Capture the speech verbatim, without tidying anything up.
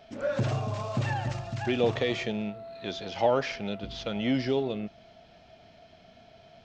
Relocation is, is harsh and it's unusual, and